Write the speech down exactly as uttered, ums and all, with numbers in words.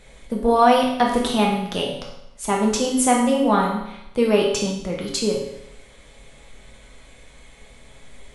The Boy of the Canongate, seventeen seventy-one through eighteen thirty-two.